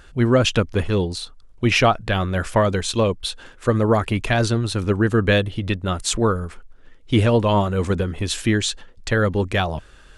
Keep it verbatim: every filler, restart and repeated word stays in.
We rushed up the hills. We shot down their farther slopes. From the rocky chasms of the riverbed he did not swerve. He held on over them his fierce, terrible gallop.